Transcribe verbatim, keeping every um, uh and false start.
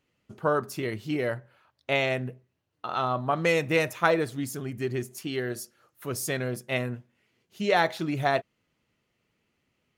superb tier here. And uh, my man Dan Titus recently did his tiers for Sinners, and he actually had